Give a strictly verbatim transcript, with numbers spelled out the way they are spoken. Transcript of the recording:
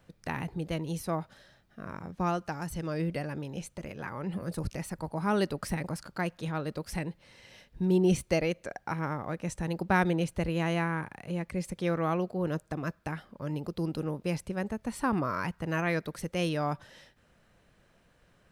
että miten iso valta-asema yhdellä ministerillä on, on suhteessa koko hallitukseen, koska kaikki hallituksen ministerit, äh, oikeastaan niin kuin pääministeriä ja, ja Krista Kiurua lukuun ottamatta, on niin kuin tuntunut viestivän tätä samaa, että nämä rajoitukset ei ole